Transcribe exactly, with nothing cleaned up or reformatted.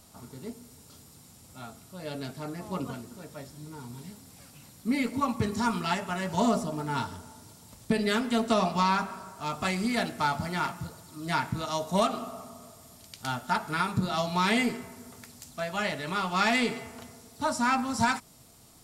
จะดิเคยอันนั้นท่านให้คนพันเคยไปสมณะมาแล้วมีความเป็นถ้ำหลายปานบ่สมณะเป็นอย่างจังต้องว่าไปเฮียนป่าพญาญาติเพื่อเอาคนตัดน้ำเพื่อเอาไม้ไปไว้ได้มาไว้ภาษาภาษา